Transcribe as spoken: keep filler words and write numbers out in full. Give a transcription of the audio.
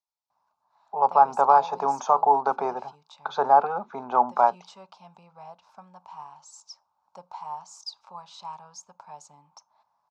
La planta baixa té un sòcol de pedra que s'allarga fins a un pati. The past foreshadows the present.